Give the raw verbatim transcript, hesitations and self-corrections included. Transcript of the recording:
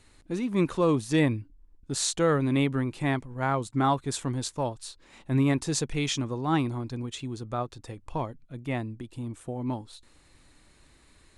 As evening closed in, the stir in the neighboring camp roused Malchus from his thoughts, and the anticipation of the lion hunt in which he was about to take part again became foremost.